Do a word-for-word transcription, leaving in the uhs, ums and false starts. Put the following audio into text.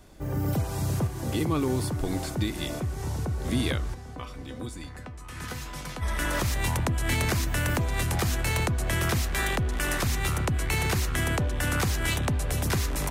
gemallos punkt de. Wir machen die Musik.